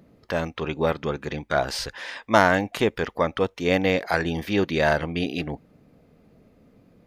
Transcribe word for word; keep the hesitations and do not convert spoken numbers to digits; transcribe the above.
tanto riguardo al Green Pass, ma anche per quanto attiene all'invio di armi in Ucraina.